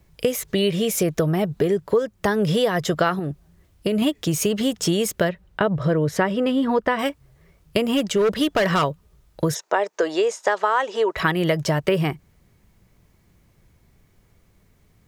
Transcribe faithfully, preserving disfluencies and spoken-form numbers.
इस पीढ़ी से तो मैं बिल्कुल तंग ही आ चुका हूँ। इन्हें किसी भी चीज़ पर अब भरोसा ही नहीं होता है। इन्हें जो भी पढ़ाओ, उस पर तो ये सवाल ही उठाने लग जाते हैं।